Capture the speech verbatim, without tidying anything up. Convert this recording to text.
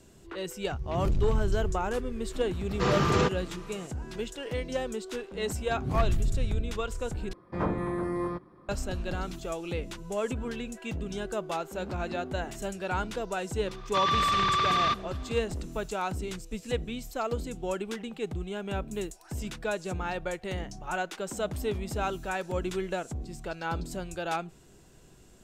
Asia और दो हज़ार बारह में मिस्टर यूनिवर्स में रह चुके हैं। मिस्टर इंडिया, मिस्टर एशिया और मिस्टर यूनिवर्स का खिताब संग्राम चौगले बॉडी बिल्डिंग की दुनिया का बादशाह कहा जाता है। संग्राम का बाइसेप चौबीस इंच का है और चेस्ट पचास इंच। पिछले बीस सालों से बॉडी बिल्डिंग के दुनिया में अपने सिक्का जमाए बैठे हैं। भारत का सबसे विशाल काय बॉडी बिल्डर जिसका नाम संग्राम